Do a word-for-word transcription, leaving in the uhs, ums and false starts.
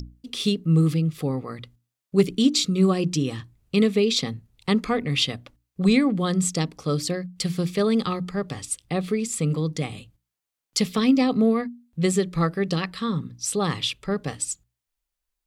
keep moving forward. With each new idea, innovation, and partnership, we're one step closer to fulfilling our purpose every single day. To find out more, visit parker dot com slash purpose.